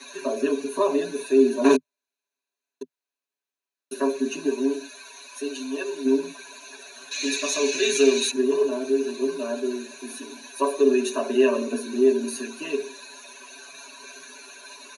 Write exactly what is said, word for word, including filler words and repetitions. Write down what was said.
fazer o que o Flamengo fez, né? Ficava com o time ruim, sem dinheiro nenhum. Eles passaram três anos ganhando nada, jogando nada, enfim, só ficando meio de tabela no brasileiro, não sei o quê.